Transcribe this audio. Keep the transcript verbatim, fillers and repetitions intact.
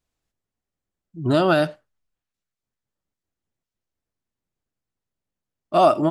Não é. Ó,